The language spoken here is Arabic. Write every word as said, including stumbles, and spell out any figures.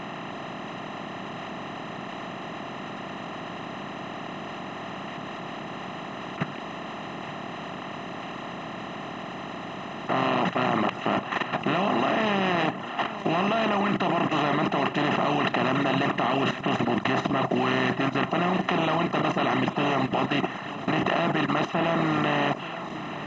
اه فاهمك فاهم. لا والله، والله لو انت برضه زي ما انت قلت لي في اول كلامنا اللي انت عاوز تظبط جسمك وتنزل، فانا ممكن لو انت مثلا عملت لي انبادي نتقابل مثلا،